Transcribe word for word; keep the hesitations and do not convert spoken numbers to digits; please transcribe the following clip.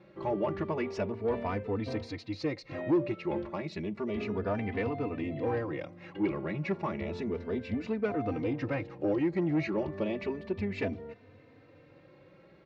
Call one eight eight eight, seven four five, four six six six. We'll get you a price and information regarding availability in your area. We'll arrange your financing with rates usually better than the major banks, or you can use your own financial institution.